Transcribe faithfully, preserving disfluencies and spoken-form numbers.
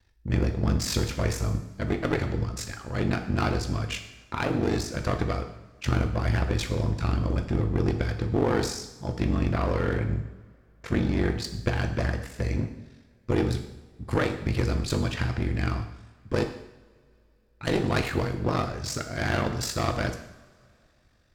maybe like once or twice um, every every couple months now, right? Not not as much. I was, I talked about trying to buy Happiness for a long time. I went through a really bad divorce, multi-million dollar and three years, bad, bad thing. But it was great because I'm so much happier now. But I didn't like who I was. I had all this stuff. I had